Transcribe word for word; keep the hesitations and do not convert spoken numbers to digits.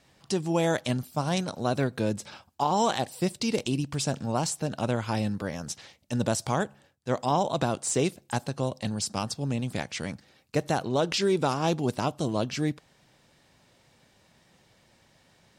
activewear, and fine leather goods, all at fifty to eighty percent less than other high-end brands. And the best part? They're all about safe, ethical, and responsible manufacturing. Get that luxury vibe without the luxury.